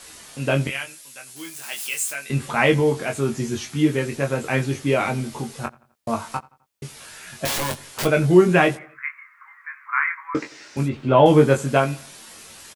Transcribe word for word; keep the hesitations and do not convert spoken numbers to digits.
Und dann werden, und dann holen sie halt gestern in Freiburg, also dieses Spiel, wer sich das als Einzelspieler angeguckt hat, aber dann holen sie halt in Freiburg und ich glaube, dass sie dann